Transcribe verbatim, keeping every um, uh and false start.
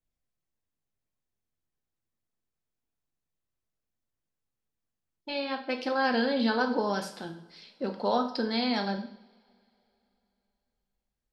É, até que laranja ela gosta. Eu corto, né? Ela